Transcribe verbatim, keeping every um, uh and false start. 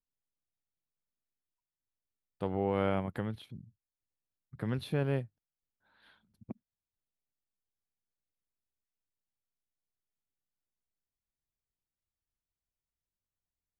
طب وما كملتش ما كملتش فيها ليه؟